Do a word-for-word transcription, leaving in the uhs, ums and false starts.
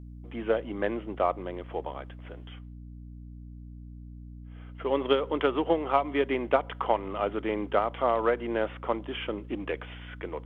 dieser immensen Datenmenge vorbereitet sind. Für unsere Untersuchungen haben wir den DATCON, also den Data Readiness Condition Index, genutzt.